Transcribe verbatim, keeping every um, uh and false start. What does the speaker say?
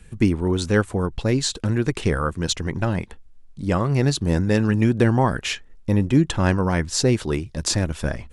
Beaver was therefore placed under the care of Mister McKnight. Young and his men then renewed their march, and in due time arrived safely at Santa Fe.